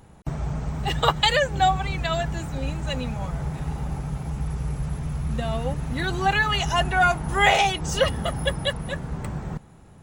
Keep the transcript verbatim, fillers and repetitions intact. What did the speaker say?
Why does nobody know what this means anymore? No, you're literally under a bridge.